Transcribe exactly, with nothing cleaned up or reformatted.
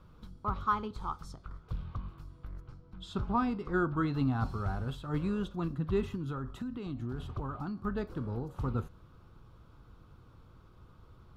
or highly toxic. Supplied air-breathing apparatus are used when conditions are too dangerous or unpredictable for the